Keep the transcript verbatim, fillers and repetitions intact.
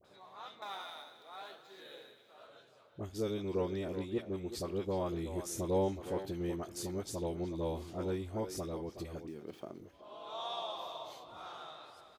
محضر نورانی علی بن مصرب علیه السلام، فاطمه معصومه سلام الله علیها صلواتی هدیه بفرمایید.